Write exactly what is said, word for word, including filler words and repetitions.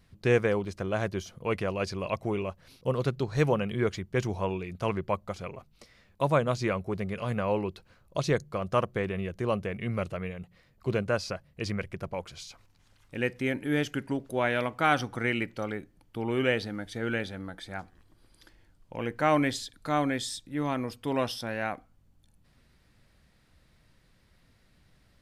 T V-uutisten lähetys oikeanlaisilla akuilla on otettu hevonen yöksi pesuhalliin talvipakkasella. Avainasia on kuitenkin aina ollut asiakkaan tarpeiden ja tilanteen ymmärtäminen, kuten tässä esimerkkitapauksessa. Elettiin yhdeksänkymmentälukua, jolloin kaasugrillit oli tullut yleisemmäksi ja yleisemmäksi. Ja oli kaunis, kaunis juhannus tulossa ja